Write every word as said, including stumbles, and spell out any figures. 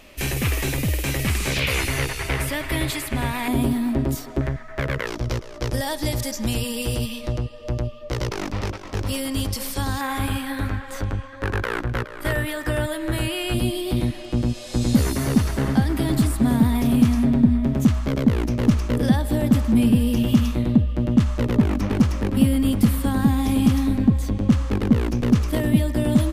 Subconscious mind, love lifted me. You need to find the real girl in me. Unconscious mind, love hurted me. You need to find the real girl in me.